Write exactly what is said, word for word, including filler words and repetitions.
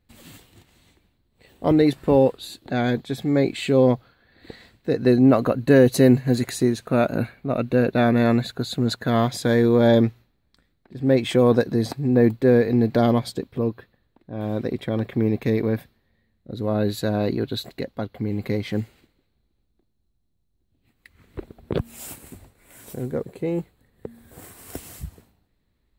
on these ports, uh, just make sure that they've not got dirt in. As you can see, there's quite a lot of dirt down here on this customer's car, so um, just make sure that there's no dirt in the diagnostic plug uh, that you're trying to communicate with, otherwise uh, you'll just get bad communication. So we've got the key.